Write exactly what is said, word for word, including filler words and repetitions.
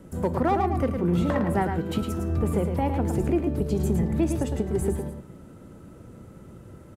Покровом ter položila nazaj pečico, da se je pekla v segreti pečici na dvesto štirideset